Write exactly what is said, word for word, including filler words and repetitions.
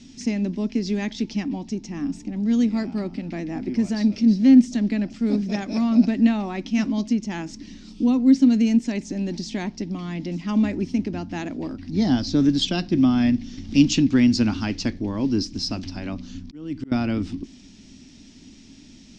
say in the book is you actually can't multitask. And I'm really yeah, heartbroken by that because I'm convinced I'm going to prove that wrong. But no, I can't multitask. What were some of the insights in The Distracted Mind, and how might we think about that at work? Yeah, so The Distracted Mind, Ancient Brains in a High-Tech World is the subtitle. Really grew out of